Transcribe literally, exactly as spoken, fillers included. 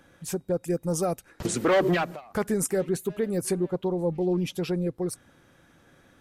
пятьдесят пять лет назад. Катынское преступление, целью которого было уничтожение польского